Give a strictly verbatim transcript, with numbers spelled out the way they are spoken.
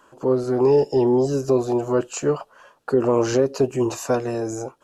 Empoisonnée et mise dans une voiture que l'on jette d'une falaise.